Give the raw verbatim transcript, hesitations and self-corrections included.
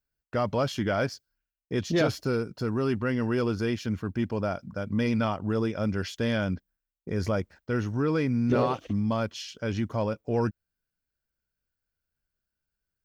God bless you guys. It's yeah. just to to really bring a realization for people that that may not really understand, is like there's really not yeah. much, as you call it, or